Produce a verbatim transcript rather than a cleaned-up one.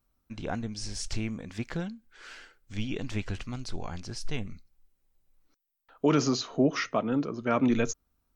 die an dem System entwickeln. Wie entwickelt man so ein System? Oh, das ist hochspannend. Also wir haben die letzten